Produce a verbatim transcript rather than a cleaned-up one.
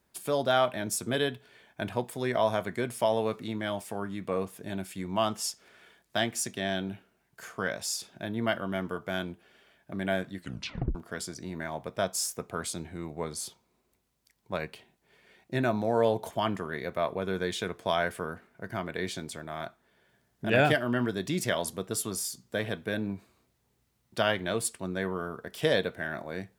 filled out and submitted, and hopefully I'll have a good follow-up email for you both in a few months. Thanks again, Chris. And you might remember Ben. I mean, I, you can from Chris's email, but that's the person who was like in a moral quandary about whether they should apply for accommodations or not. And yeah. I can't remember the details, but this was, they had been diagnosed when they were a kid, apparently.